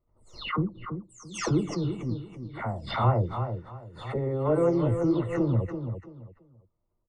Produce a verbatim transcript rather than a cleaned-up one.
はい。はい。えー、我々今数学中の